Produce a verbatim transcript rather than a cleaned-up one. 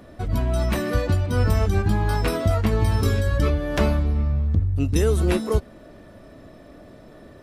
Deus me proteja.